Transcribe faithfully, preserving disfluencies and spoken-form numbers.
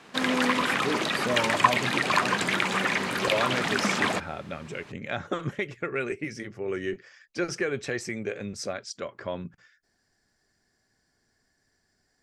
So how can people find you? Well, I'll make this super hard. No, I'm joking. I'll make it really easy for all of you. Just go to chasing the insights dot com.